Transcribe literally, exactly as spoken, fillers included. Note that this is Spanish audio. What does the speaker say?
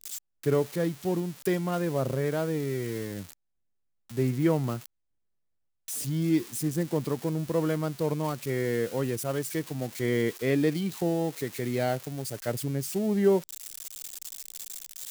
creo que ahí por un tema de barrera de, de idioma, sí, sí se encontró con un problema en torno a que, oye, ¿sabes qué? Como que él le dijo que quería como sacarse un estudio